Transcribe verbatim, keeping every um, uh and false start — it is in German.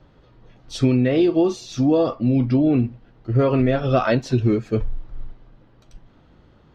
Zu Neyros-sur-Moudon gehören mehrere Einzelhöfe.